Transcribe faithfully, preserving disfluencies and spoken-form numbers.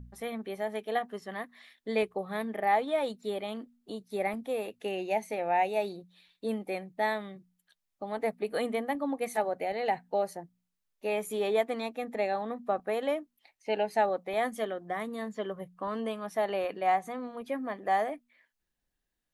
Entonces empieza a hacer que las personas le cojan rabia y quieren, y quieran que, que ella se vaya y intentan, ¿cómo te explico? Intentan como que sabotearle las cosas. Que si ella tenía que entregar unos papeles, se los sabotean, se los dañan, se los esconden, o sea, le, le hacen muchas maldades